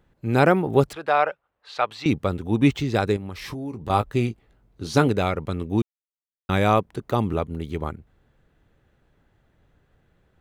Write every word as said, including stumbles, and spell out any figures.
نرم ؤتھرو دار سبزی بند گوبی چھِ زیادٕ مشہوٗر باقٕے زنٛگہٕ دار بند گوبی چھِ نایاب تہٕ کم لَبنہٕ یِوان۔